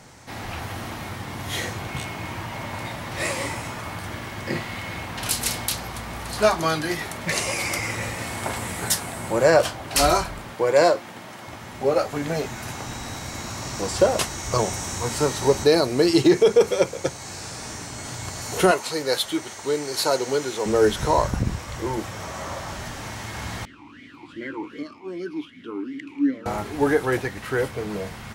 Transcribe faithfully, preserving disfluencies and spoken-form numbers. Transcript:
It's not Monday. What up? Huh? What up? What up? What do you mean? What's up? Oh, what's up? What down? Me? I'm trying to clean that stupid wind inside the windows on Mary's car. Ooh. Uh, we're getting ready to take a trip and. Uh,